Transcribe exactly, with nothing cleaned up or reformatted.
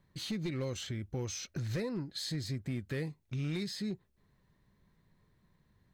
έχει δηλώσει πως δεν συζητείται λύση